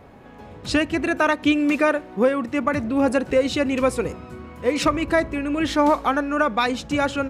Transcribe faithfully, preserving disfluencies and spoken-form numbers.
সেক্ষেত্রে তারা কিংমেকার হয়ে উঠতে পারে দু হাজার তেইশের নির্বাচনে। এই সমীক্ষায় তৃণমূল সহ অন্যান্যরা বাইশটি আসন